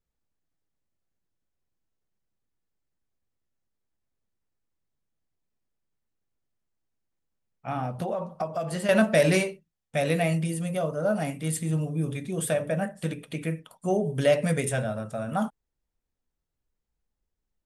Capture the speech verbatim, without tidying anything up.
हाँ तो अब अब अब जैसे है ना, पहले पहले नाइनटीज में क्या होता था, नाइनटीज की जो मूवी होती थी उस टाइम पे ना टिक, टिकट को ब्लैक में बेचा जाता था, है ना।